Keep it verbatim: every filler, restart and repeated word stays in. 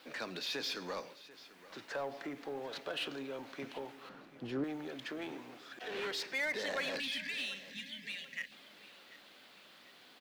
and come to Cicero. To tell people, especially young people, dream your dreams. When you're spiritually where you need to be, you can be okay.